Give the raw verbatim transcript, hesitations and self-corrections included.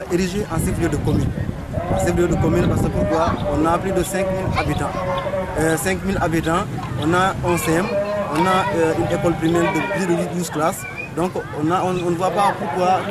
Érigé en chef-lieu de commune. Chef-lieu de commune parce que pourquoi on a plus de cinq mille habitants. Euh, cinq mille habitants, on a un C M, on a euh, une école primaire de plus de douze classes. Donc on ne on, on voit pas pourquoi